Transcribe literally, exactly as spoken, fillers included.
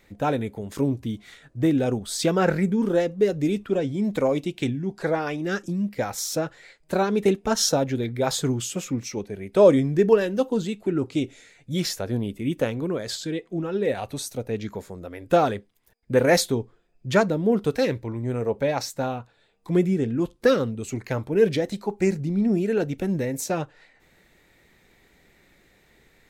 nei confronti della Russia, ma ridurrebbe addirittura gli introiti che l'Ucraina incassa tramite il passaggio del gas russo sul suo territorio, indebolendo così quello che gli Stati Uniti ritengono essere un alleato strategico fondamentale. Del resto, già da molto tempo l'Unione Europea sta, come dire, lottando sul campo energetico per diminuire la dipendenza